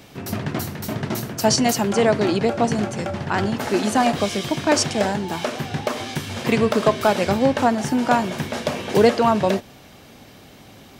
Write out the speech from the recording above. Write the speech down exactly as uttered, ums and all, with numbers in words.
자신의 잠재력을 이백 퍼센트, 아니 그 이상의 것을 폭발시켜야 한다. 그리고 그것과 내가 호흡하는 순간 오랫동안 멈